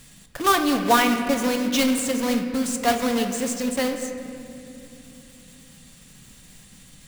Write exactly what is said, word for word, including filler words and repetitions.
Come on, you wine-fizzling, gin-sizzling, booze-guzzling existences!